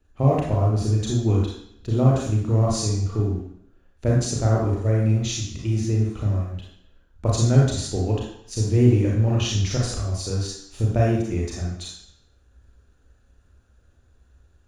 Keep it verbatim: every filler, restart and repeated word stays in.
Hard by was a little wood, delightfully grassy and cool, fenced about with railings she could easily have climbed, but a notice board, severely admonishing trespassers, forbade the attempt.